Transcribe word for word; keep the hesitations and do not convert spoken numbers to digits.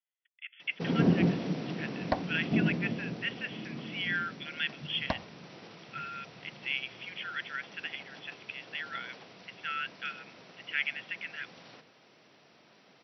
it's it's context dependent, but I feel like this is this is sincere on my bullshit. Uh, it's a future address to the haters just in case they arrive. It's not um, antagonistic in that